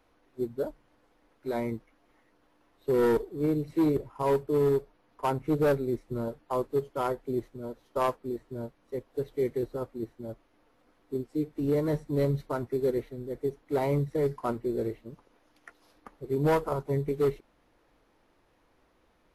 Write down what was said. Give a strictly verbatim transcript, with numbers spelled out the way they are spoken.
with the client. So we'll see how to configure listener, how to start listener, stop listener, check the status of listener. We'll see T N S names configuration, that is client side configuration, remote authentication.